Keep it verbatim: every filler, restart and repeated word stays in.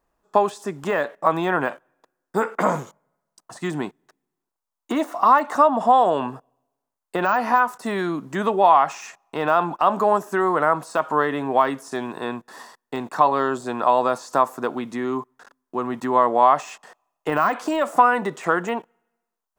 supposed to get on the internet. Excuse me. If I come home and I have to do the wash, and I'm I'm going through and I'm separating whites and, and, and colors and all that stuff that we do when we do our wash, and I can't find detergent,